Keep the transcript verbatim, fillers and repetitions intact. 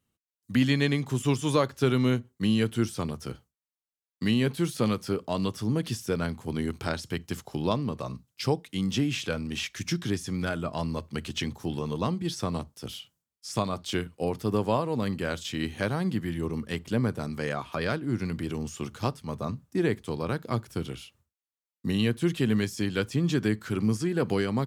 Bilinenin kusursuz aktarımı, minyatür sanatı. Minyatür sanatı, anlatılmak istenen konuyu perspektif kullanmadan, çok ince işlenmiş küçük resimlerle anlatmak için kullanılan bir sanattır. Sanatçı, ortada var olan gerçeği herhangi bir yorum eklemeden veya hayal ürünü bir unsur katmadan direkt olarak aktarır. Minyatür kelimesi Latince'de kırmızıyla boyamak